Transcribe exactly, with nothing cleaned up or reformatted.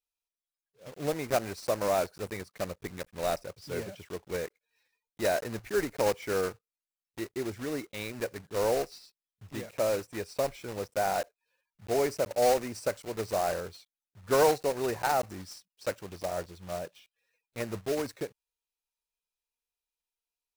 let me kind of just summarize, because I think it's kind of picking up from the last episode, yeah. but just real quick. Yeah, in the purity culture, it, it was really aimed at the girls, because yeah. the assumption was that boys have all these sexual desires. Girls don't really have these sexual desires as much, and the boys couldn't